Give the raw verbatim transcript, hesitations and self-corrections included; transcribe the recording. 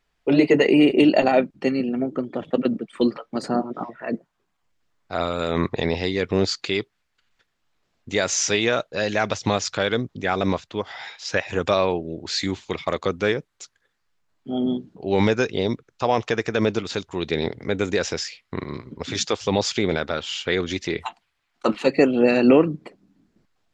قول لي كده، ايه ايه الالعاب التاني اللي ممكن ترتبط بطفولتك مثلا او حاجه؟ أم، يعني هي رون سكيب دي أساسية. آه، لعبة اسمها سكايرم دي عالم مفتوح، سحر بقى وسيوف والحركات ديت. مم. وميدل يعني طبعا كده كده ميدل وسيلك رود، يعني ميدل دي أساسي. م- مفيش طفل مصري ما لعبهاش، هي وجي تي اي. طب فاكر آه، لورد؟